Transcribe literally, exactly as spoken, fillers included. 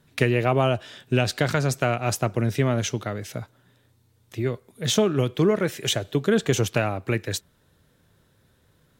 que llegaba las cajas hasta, hasta por encima de su cabeza. Tío, eso lo, tú lo reci- o sea, ¿tú crees que eso está playtest?